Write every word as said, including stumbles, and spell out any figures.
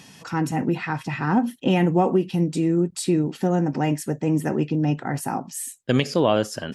content we have to have and what we can do to fill in the blanks with things that we can make ourselves. That makes a lot of sense.